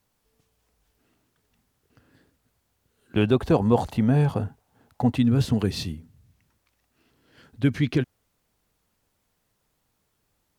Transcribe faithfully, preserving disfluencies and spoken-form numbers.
Le docteur Mortimer continua son récit. Depuis quelques